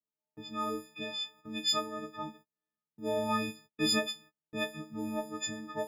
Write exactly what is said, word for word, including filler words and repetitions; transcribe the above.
Is it?